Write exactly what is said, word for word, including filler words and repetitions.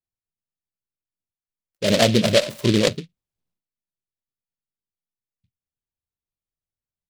يعني اقدم اداء دكتور دلوقتي؟